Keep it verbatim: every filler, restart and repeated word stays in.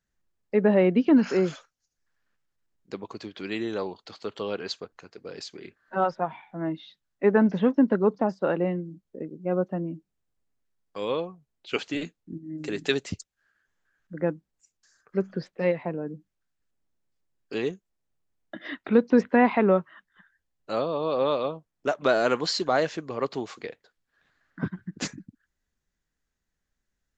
ايه ده؟ هي دي كانت ايه؟ لما كنت بتقولي لي لو تختار تغير اسمك هتبقى اسم ايه؟ اه صح، ماشي. ايه ده، انت شفت انت جاوبت على السؤالين اجابة تانية. اه شفتي؟ مم، كريتيفيتي. بجد. بلوت تويستاية حلوة دي. ايه؟ بلوت تويستاية حلوة. اه اه اه اه لا بقى انا بصي معايا في بهارات ومفاجآت.